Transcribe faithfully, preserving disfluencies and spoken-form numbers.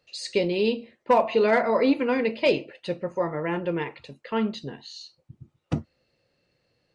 skinny, popular, or even own a cape to perform a random act of kindness.